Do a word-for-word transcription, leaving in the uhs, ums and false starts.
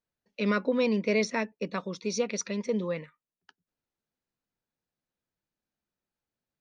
Emakumeen interesak eta justiziak eskaintzen duena.